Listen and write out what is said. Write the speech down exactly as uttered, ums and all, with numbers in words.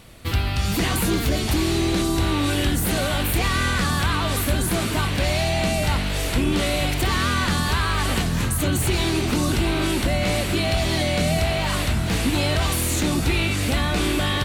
Vreau sufletul să-ți iau, să-l stop ca pe nectar, să-l simt curgând pe piele, miros și un pic cam